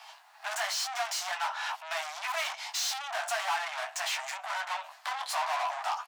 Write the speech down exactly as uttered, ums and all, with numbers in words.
而在新疆期间呢，每一位新的在押人员在审讯过程中都遭到了殴打。